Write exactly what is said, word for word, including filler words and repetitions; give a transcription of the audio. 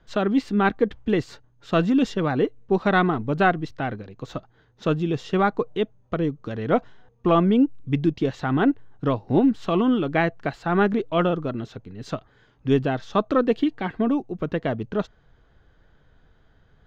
Service marketplace सजिलो सेवाले पोखरामा बजार विस्तार गरेको छ। सजिलो सेवाको एप प्रयोग गरेर प्लम्बिङ, विद्युतीय सामान र होम सलुन लगायतका सामग्री अर्डर गर्न सकिनेछ। दुई हजार सत्रदेखि काठमाडौँ उपत्यकाभित्र